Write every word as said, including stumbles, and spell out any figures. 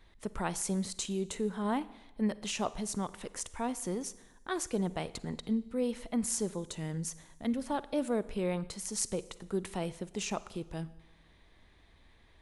If the price seems to you too high and that the shop has not fixed prices, ask an abatement in brief and civil terms and without ever appearing to suspect the good faith of the shopkeeper.